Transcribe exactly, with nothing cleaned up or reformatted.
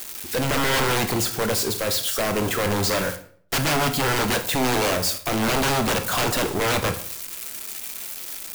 The number one way you can support us is by subscribing to our newsletter. Every week you're going to get two emails. On Monday you'll get a content wrap-up